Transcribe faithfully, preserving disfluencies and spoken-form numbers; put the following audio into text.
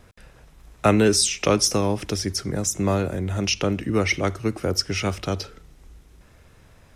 Anne ist stolz darauf, dass sie zum ersten Mal einen Handstand-Überschlag rückwärts geschafft hat.